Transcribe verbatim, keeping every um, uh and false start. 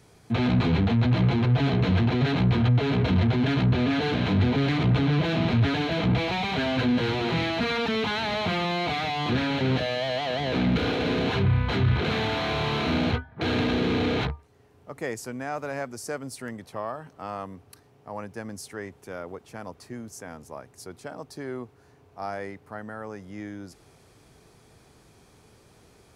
Okay, so now that I have the seven string guitar, um, I want to demonstrate uh, what channel two sounds like. So channel two, I primarily use